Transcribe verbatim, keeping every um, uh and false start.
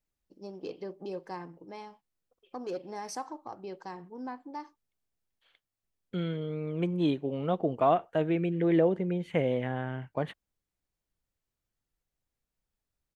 nhận biết được biểu cảm của mèo. Không biết là sóc có có biểu cảm khuôn mặt không ta? Ừm, mình nghĩ cũng nó cũng có, tại vì mình nuôi lâu thì mình sẽ à, quan sát